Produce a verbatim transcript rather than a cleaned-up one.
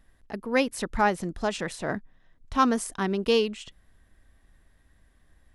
"A great surprise and pleasure, sir. Thomas, I'm engaged."